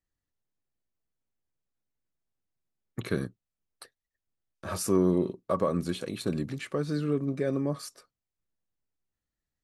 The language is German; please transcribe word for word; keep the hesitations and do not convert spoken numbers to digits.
Okay. Hast du aber an sich eigentlich eine Lieblingsspeise, die du dann gerne machst?